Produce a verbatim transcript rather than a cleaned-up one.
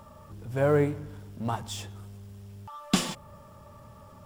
very much.